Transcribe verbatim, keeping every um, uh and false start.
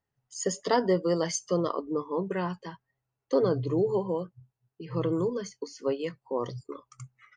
Сестра дивилась то на одного брата, то на другого й горнулась у своє кортно.